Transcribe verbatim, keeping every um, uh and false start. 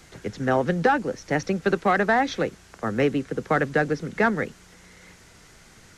It's Melvin Douglas testing for the part of Ashley, or maybe for the part of Douglas Montgomery.